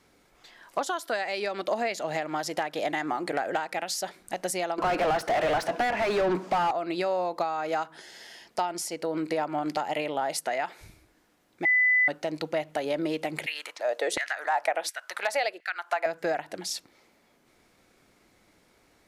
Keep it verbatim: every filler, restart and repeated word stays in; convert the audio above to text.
Osastoja ei ole, mutta oheisohjelmaa sitäkin enemmän on kyllä yläkerrassa. Että siellä on kaikenlaista erilaista perhejumppaa, on joogaa ja tanssituntia monta erilaista ja noiden tubettajien meet and greetit löytyy sieltä yläkerrasta. Että kyllä sielläkin kannattaa käydä pyörähtämässä.